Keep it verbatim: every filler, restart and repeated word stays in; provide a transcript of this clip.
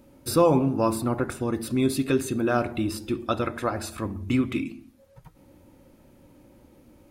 The song was noted for its musical similarities to other tracks from "Duty".